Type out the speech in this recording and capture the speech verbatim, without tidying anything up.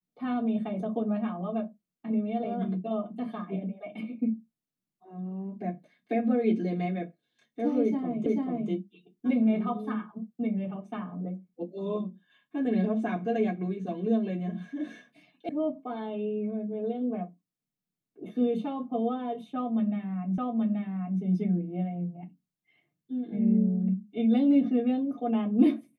ถ้ามีใครสักคนมาถามว่าแบบอนิเมะอะไรดีก็จะขายอันนี้แหละ อ๋อแบบเฟเวอริตเลยไหมแบบเฟใช่เวอริตใช่ใช่ของเจจหนึ่งในท็อปสามหนึ่งในท็อปสามเลย โอ้ถ้าหนึ่งในท็อปสามก็เลยอยากดูอีกสองเรื่องเลยเนี่ย ทั่วไปมันเป็นเรื่องแบบคือชอบเพราะว่าชอบมานานชอบมานานเฉยๆอะไรอย่างเงี้ย อืมเอออืมอีกเรื่องหนึงคือเรื่องโคนัน